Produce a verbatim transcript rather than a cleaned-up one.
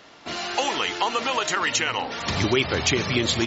Only on the Military Channel. UEFA Champions League.